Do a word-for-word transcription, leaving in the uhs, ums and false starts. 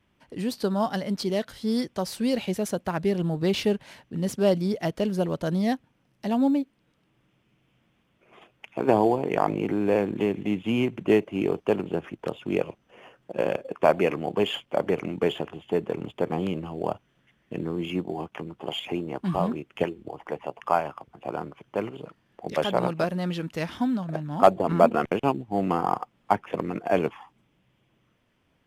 justement الانطلاق في تصوير حصص التعبير المباشر بالنسبة للتلفزة الوطنية العمومية. هذا هو يعني اللي زي بدات هي التلفزة في تصوير التعبير المباشر. التعبير المباشر للسادة المستمعين هو انه يجيبوا كمترشحين يبقاو يتكلموا ثلاثة دقائق مثلا في التلفزة مباشرة، يقدموا البرنامج نتاعهم نورمالمون، قدم برنامجهم. هما اكثر من ألف